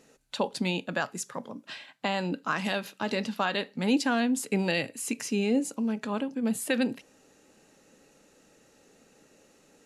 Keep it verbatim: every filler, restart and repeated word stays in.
talk to me about this problem. And I have identified it many times in the six years. Oh my God, it'll be my seventh